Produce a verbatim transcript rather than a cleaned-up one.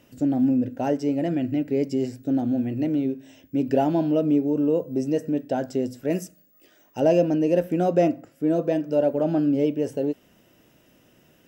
ఇస్తున్నాము. మీరు కాల్ చేయగానే వెంటనే క్రియేట్ చేసిస్తున్నాము. వెంటనే మీ మీ గ్రామంలో మీ ఊర్లో బిజినెస్ మీరు స్టార్ట్ చేయొచ్చు ఫ్రెండ్స్. అలాగే మన దగ్గర ఫినో బ్యాంక్ ఫినో బ్యాంక్ ద్వారా కూడా మనం ఏఐపిఎస్ సర్వీస్